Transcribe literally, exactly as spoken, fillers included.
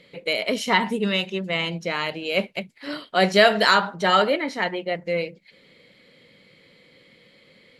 कहते हैं शादी में कि बहन जा रही है। और जब आप जाओगे ना शादी करते हुए,